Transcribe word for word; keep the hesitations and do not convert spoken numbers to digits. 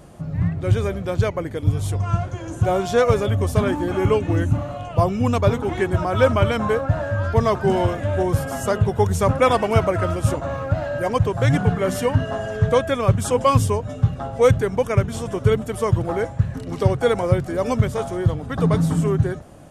Danger ezali danger ya balikanisation. Danger ezali ko sala lelo boye banguna bali ko kene malembe malembe pona ko ko ko ki sa plana bango ya balikanisation. Yango to bengi population to tele mabiso banso po ete mboka na biso to tele mite biso congolais muta hotel mazalite yango message oyo yango pito baki susu te